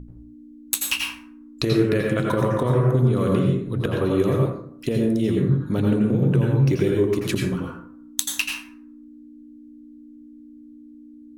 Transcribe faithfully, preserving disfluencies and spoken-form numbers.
Teribet na korokoro punyoni udahoyo pian nyim manumu dong kirego kichuma.